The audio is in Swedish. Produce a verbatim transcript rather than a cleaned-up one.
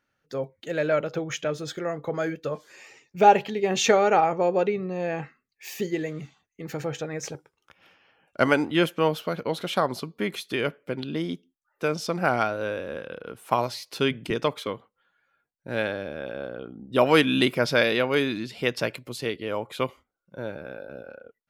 och, eller lördag, torsdag, och så skulle de komma ut och verkligen köra. Vad var din eh, feeling inför första nedsläpp? Ja, men just med Oskarshamn så byggs det upp en liten sån här eh, falsk trygghet också. Eh, jag var ju lika jag var ju helt säker på seger jag också. Eh,